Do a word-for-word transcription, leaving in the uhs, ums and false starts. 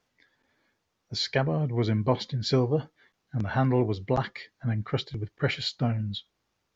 The scabbard was embossed in silver, and the handle was black and encrusted with precious stones.